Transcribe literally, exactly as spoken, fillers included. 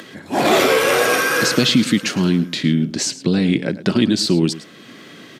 especially if you're trying to display a dinosaur's